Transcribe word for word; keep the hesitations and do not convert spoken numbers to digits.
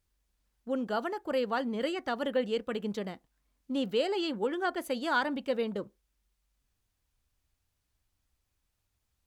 உன் கவனக்குறைவால் நிறைய தவறுகள் ஏற்படுகின்றன. நீ வேலையை ஒழுங்காக செய்ய ஆரம்பிக்க வேண்டும்.